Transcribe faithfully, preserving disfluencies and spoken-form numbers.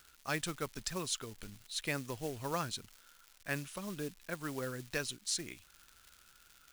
I took up the telescope and scanned the whole horizon, and found it everywhere a desert sea.